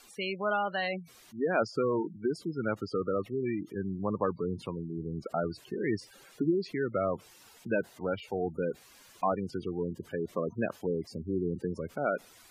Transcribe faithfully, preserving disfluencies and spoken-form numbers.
See, what are they? Yeah, so this was an episode that I was really, in one of our brainstorming meetings, I was curious, because we always hear about that threshold that audiences are willing to pay for, like Netflix and Hulu and things like that.